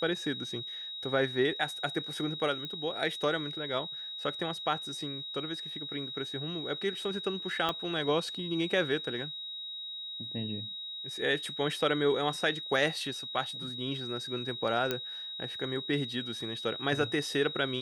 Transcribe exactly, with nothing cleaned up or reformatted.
parecido, assim. Tu vai ver, a, a, a segunda temporada é muito boa, a história é muito legal, só que tem umas partes, assim, toda vez que fica indo pra esse rumo, é porque eles estão tentando puxar pra um negócio que ninguém quer ver, tá ligado? Entendi. Esse É tipo uma história meio. É uma side quest, essa parte dos ninjas na segunda temporada. Aí fica meio perdido, assim, na história. Mas a terceira, pra mim.